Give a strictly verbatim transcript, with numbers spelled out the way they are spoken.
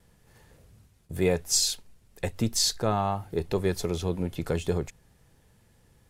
věc etická, je to věc rozhodnutí každého člověka.